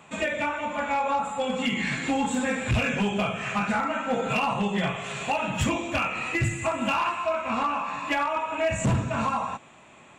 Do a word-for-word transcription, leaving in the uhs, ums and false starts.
के कानों तक आवाज पहुंची तो उसने खड़े होकर अचानक वो खड़ा हो गया और झुककर इस अंदाज पर कहा कि आपने सब कहा।